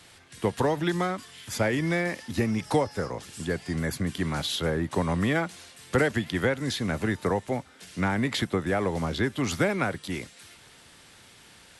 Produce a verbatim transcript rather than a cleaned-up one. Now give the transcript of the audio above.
Το πρόβλημα θα είναι γενικότερο για την εθνική μας οικονομία. Πρέπει η κυβέρνηση να βρει τρόπο να ανοίξει το διάλογο μαζί τους. Δεν αρκεί